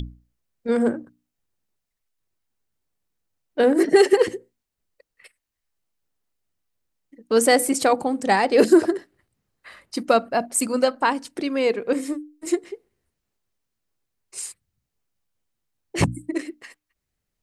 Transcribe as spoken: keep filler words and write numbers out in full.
Uhum. Você assiste ao contrário? Tipo, a, a segunda parte primeiro.